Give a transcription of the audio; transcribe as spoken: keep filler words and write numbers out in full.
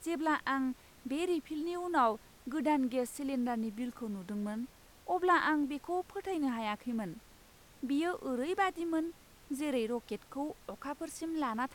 जेब्ला आं बे रिफिलनि उनाव गोदान गेस सिलिन्डारनि बिलखौ नुदोंमोन, अब्ला आं बेखौ फोथायनो हायाखैमोन। बेयो ओरैबादिमोन जेरै रकेटखौ अखाफोरसिम लाना